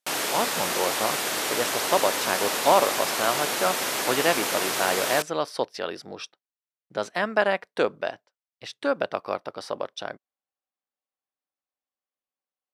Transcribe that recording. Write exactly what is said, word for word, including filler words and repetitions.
Azt gondolta, hogy ezt a szabadságot arra használhatja, hogy revitalizálja ezzel a szocializmust. De az emberek többet, és többet akartak a szabadságból.